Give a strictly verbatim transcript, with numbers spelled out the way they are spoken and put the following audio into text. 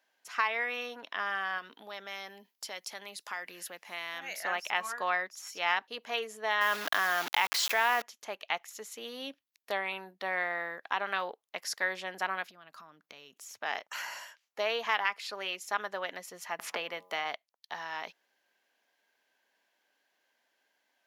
hiring um, women to attend these parties with him. Right, so like escorts. escorts. Yeah. He pays them um, extra to take ecstasy during their, I don't know, excursions. I don't know if you want to call them dates, but they had actually, some of the witnesses had stated that uh,